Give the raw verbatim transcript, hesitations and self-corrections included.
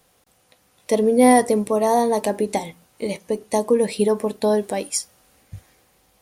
Termina la temporada en la capital, el espectáculo giró por todo el país.